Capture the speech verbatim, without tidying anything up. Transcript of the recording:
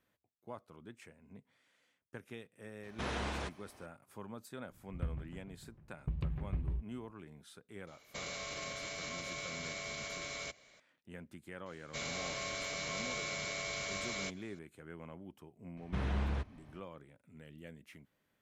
quattro decenni, perché eh, le radici di questa formazione affondano negli anni settanta, quando New Orleans era musicalmente. Gli antichi eroi erano morti, i giovani leve che avevano avuto un momento di gloria negli anni cinquanta